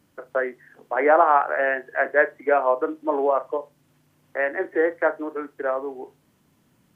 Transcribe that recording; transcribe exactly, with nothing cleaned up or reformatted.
kartay waxyaalaha asaasiga ah oo dhan ma lagu arko M C H kaasna wuxuu jira adigu